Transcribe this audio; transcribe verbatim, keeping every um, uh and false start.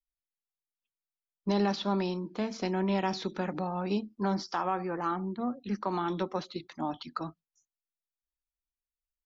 Nella sua mente, se non era Superboy, non stava violando il comando post-ipnotico.